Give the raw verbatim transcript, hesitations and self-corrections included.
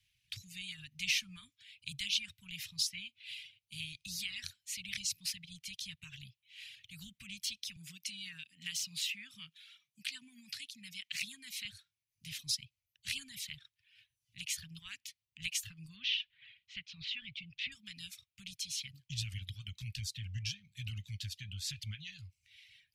trouver euh, des chemins et d'agir pour les Français. Et hier, c'est l'irresponsabilité qui a parlé. Les groupes politiques qui ont voté euh, la censure ont clairement montré qu'ils n'avaient rien à faire des Français. Rien à faire. L'extrême droite, l'extrême gauche, cette censure est une pure manœuvre politicienne. Ils avaient le droit de contester le budget et de le contester de cette manière.